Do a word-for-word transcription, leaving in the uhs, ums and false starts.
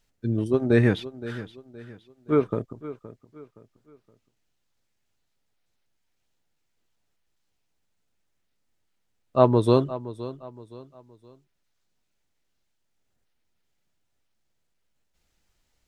En uzun nehir. Buyur kanka. Amazon.